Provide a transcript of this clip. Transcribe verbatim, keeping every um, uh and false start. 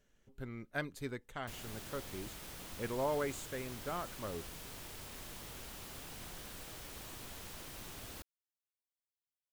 and empty the cache and the cookies, it'll always stay in dark mode.